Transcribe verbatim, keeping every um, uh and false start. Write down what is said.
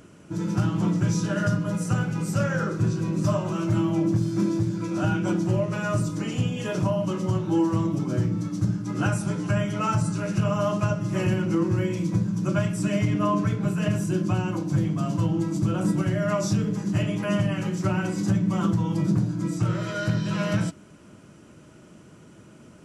I'm a fisherman's son, sir, fishing's all I know. I got four mouths to feed at home and one more on the way. Last week Meg lost her job at the cannery. The bank say I'll repossess if I don't pay my loans, but I swear I'll shoot any man who tries to take my boat. Sir,